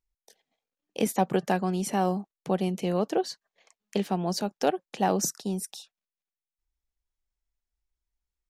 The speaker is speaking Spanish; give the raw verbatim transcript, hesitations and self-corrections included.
Está protagonizado por, entre otros, el famoso actor Klaus Kinski.